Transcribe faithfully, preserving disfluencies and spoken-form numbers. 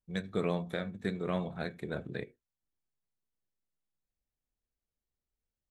مية جرام فاهم، ميتين جرام وحاجات كده ولا ايه؟